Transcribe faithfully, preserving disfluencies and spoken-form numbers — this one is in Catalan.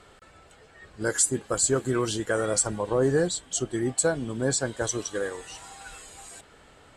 L'extirpació quirúrgica de les hemorroides s'utilitza només en casos greus.